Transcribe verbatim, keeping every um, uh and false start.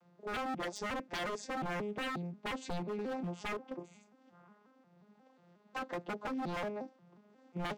de acerca de ese mundo imposible a nosotros. Toca, toca, Diana, no